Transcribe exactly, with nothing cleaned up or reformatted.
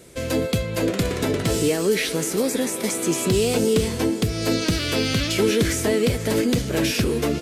Я вышла с возраста стеснения, чужих советов не прошу.